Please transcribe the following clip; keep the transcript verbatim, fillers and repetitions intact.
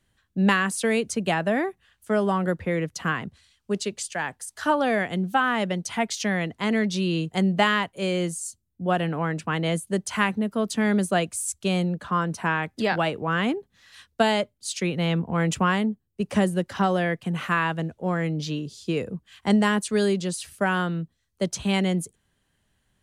macerate together for a longer period of time, which extracts color and vibe and texture and energy. And that is what an orange wine is. The technical term is like skin contact yeah. white wine, but street name orange wine because the color can have an orangey hue. And that's really just from the tannins